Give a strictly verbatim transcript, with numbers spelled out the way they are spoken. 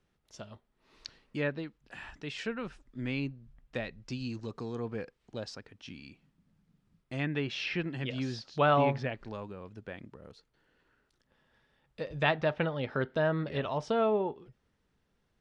So, yeah, they they should have made that D look a little bit less like a G. And they shouldn't have yes. used well, the exact logo of the Bang Bros. That definitely hurt them. Yeah. It also